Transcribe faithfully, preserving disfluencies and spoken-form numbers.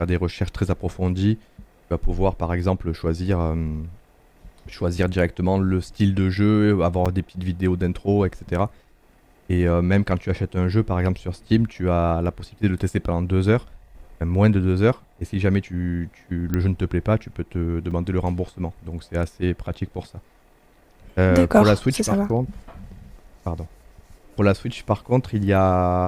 faire des recherches très approfondies, tu vas pouvoir par exemple choisir, euh, choisir directement le style de jeu, avoir des petites vidéos d'intro, et cetera. Et euh, même quand tu achètes un jeu par exemple sur Steam, tu as la possibilité de le tester pendant deux heures, même moins de deux heures. Et si jamais tu, tu, le jeu ne te plaît pas, tu peux te demander le remboursement. Donc c'est assez pratique pour ça. Euh, pour la Switch par contre, pardon. Pour la Switch par contre, il y a